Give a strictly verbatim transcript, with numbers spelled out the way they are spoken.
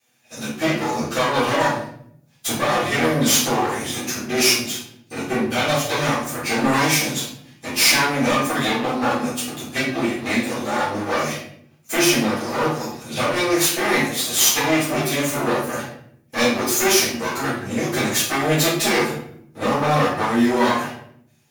and the people who come along. It's about hearing the stories and traditions that have been passed down for generations and sharing unforgettable moments with the people you meet along the way. Fishing like a local is a real experience that stays with you forever. And with Fishing Booker, you can experience it too, no matter where you are.